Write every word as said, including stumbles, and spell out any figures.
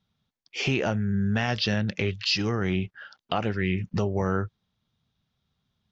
He imagined a jury uttering the word